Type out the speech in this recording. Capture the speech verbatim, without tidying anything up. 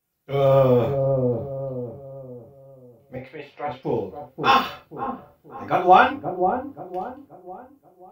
Uh, makes me stressful. Ah, I got one. Got one. Got one. Got one. Got one.